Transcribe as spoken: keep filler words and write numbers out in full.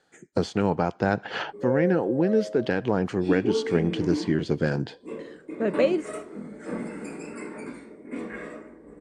Us know about that. Verena, when is the deadline for registering to this year's event? But base